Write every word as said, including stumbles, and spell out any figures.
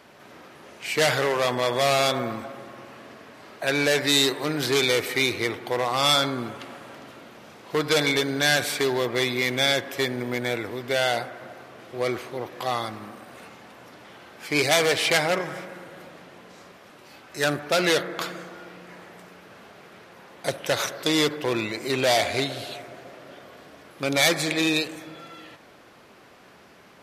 شهر رمضان الذي أنزل فيه القرآن هدى للناس وبينات من الهدى والفرقان. في هذا الشهر ينطلق التخطيط الإلهي من أجل